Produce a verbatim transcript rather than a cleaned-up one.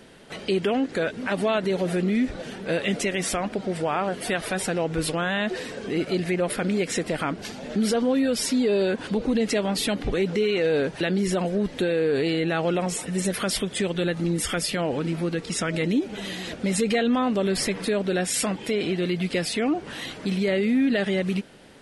Et donc euh, avoir des revenus euh, intéressants pour pouvoir faire face à leurs besoins, élever leur famille, et cetera. Nous avons eu aussi euh, beaucoup d'interventions pour aider euh, la mise en route euh, et la relance des infrastructures de l'administration au niveau de Kisangani, mais également dans le secteur de la santé et de l'éducation, il y a eu la réhabilitation